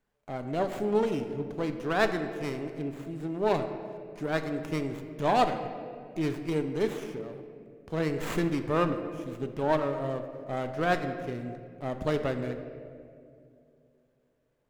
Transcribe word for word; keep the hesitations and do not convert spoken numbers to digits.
Uh, Nelson Lee, who played Dragon King in season one. Dragon King's daughter is in this show, playing Cindy Berman. She's the daughter of uh, Dragon King, uh, played by Meg.